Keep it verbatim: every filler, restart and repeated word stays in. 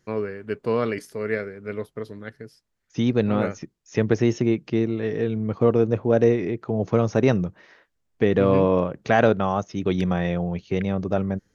¿no? De, de toda la historia de, de los personajes. Sí, bueno, Ahora, si- siempre se dice que, que el, el mejor orden de jugar es, es como fueron saliendo. ujú. Pero claro, no, sí, Kojima es un genio totalmente.